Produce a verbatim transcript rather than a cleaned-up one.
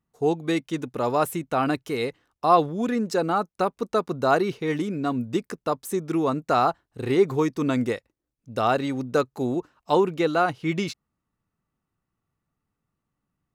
ಹೋಗ್ಬೇಕಿದ್ ಪ್ರವಾಸಿ ತಾಣಕ್ಕೆ ಆ ಊರಿನ್ ಜನ ತಪ್ ತಪ್ ದಾರಿ ಹೇಳಿ ನಮ್ ದಿಕ್ಕ್ ತಪ್ಸಿದ್ರು ಅಂತ ರೇಗ್ಹೋಯ್ತು ನಂಗೆ. ದಾರಿ ಉದ್ದಕ್ಕೂ ಅವ್ರ್ಗೆಲ್ಲ ಹಿಡೀ